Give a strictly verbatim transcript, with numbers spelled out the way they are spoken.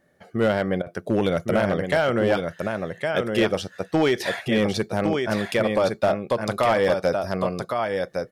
myöhemmin, että kuulin, että näin oli käynyt, ja että näin oli käynyt, et kiitos, että tuit, et niin sitten hän, hän kertoi, niin että totta kai, että, että hän on, kai, että